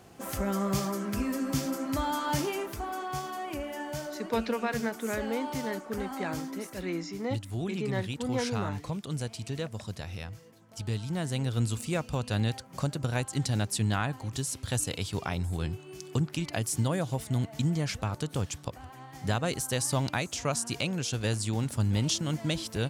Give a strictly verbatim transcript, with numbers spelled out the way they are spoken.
Si può trovare naturalmente in alcune piante, resine Mit wohligem Retro-Charme kommt unser Titel der Woche daher. Die Berliner Sängerin Sophia Porta-Nett konnte bereits international gutes Presseecho einholen und gilt als neue Hoffnung in der Sparte Deutschpop. Dabei ist der Song I Trust die englische Version von Menschen und Mächte